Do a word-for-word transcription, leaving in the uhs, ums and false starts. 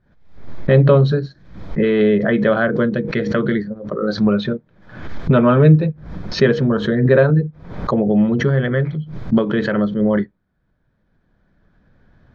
Entonces, eh, ahí te vas a dar cuenta que está utilizando para la simulación. Normalmente, si la simulación es grande, como con muchos elementos, va a utilizar más memoria.